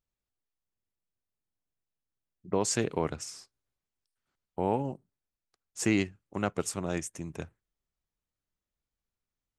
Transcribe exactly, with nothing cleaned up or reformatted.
doce horas. O, sí, una persona distinta.